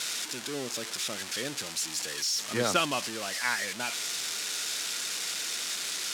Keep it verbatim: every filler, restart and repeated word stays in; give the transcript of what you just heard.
they're doing with like the fucking fan films these days. I yeah. mean, some of you are like, ah, not